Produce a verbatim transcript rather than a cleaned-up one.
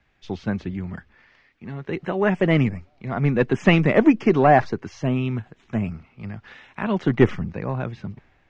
sense of humor. You know, they, they'll laugh at anything. You know, I mean, at the same thing. Every kid laughs at the same thing, you know. Adults are different. They all have some